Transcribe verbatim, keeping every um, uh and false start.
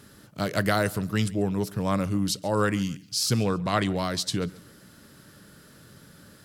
a, a guy from Greensboro, North Carolina, who's already similar body-wise to a